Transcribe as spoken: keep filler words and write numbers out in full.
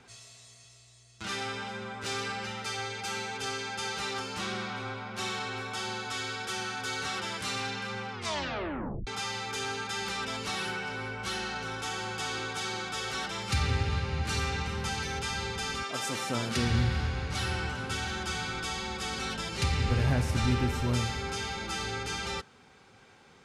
So sorry, baby, but it has to be this way.